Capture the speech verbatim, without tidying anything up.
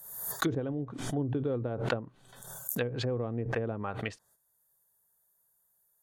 kysele mun, mun tytöltä, että seuraan niiden elämää, että mistä